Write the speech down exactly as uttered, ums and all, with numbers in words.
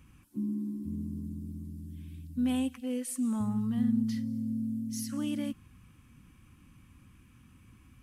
Make this moment sweet again.